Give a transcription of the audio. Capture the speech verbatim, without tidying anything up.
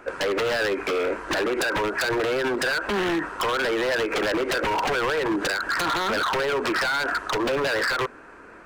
la idea de que la letra con sangre entra, uh-huh. con la idea de que la letra con juego entra. Uh-huh. Y el juego quizás convenga dejarlo